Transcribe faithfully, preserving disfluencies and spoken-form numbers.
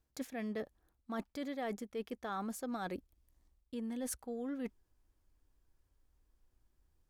Best friend മറ്റൊരു രാജ്യത്തേക്ക് താമസം മാറി. ഇന്നലെ സ്കൂൾ വിട്ട്